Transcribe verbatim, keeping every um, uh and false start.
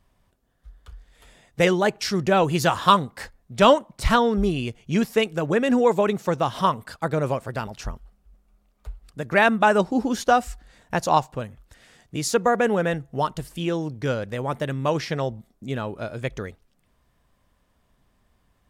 They like Trudeau. He's a hunk. Don't tell me you think the women who are voting for the hunk are going to vote for Donald Trump. The grab by the hoo-hoo stuff, that's off-putting. These suburban women want to feel good. They want that emotional, you know, uh, victory.